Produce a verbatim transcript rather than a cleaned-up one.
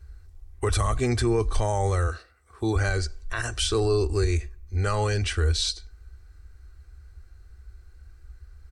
We're talking to a caller who has absolutely no interest